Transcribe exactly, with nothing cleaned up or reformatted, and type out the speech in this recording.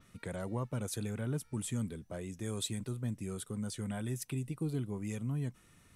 Nicaragua, para celebrar la expulsión del país de doscientos veintidós connacionales críticos del gobierno y